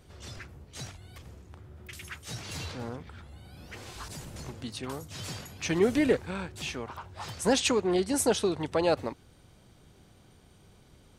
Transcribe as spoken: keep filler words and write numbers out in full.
Так. Убить его. Че, не убили? А, черт. Знаешь, что, вот мне единственное, что тут непонятно.